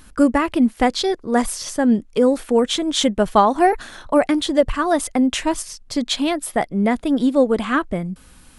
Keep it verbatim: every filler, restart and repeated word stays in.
Go back and fetch it, lest some ill fortune should befall her, or enter the palace and trust to chance that nothing evil would happen."